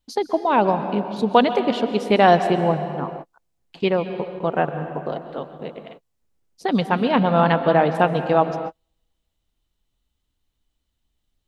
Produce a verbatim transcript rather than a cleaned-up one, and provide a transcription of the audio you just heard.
No sé cómo hago. Y suponete que yo quisiera decir, bueno, no, quiero co- correrme un poco de esto. Eh, no sé, mis amigas no me van a poder avisar ni qué vamos a